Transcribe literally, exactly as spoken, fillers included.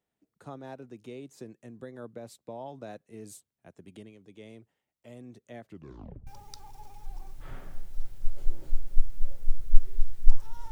come out of the gates and, and bring our best ball, that is at the beginning of the game and after the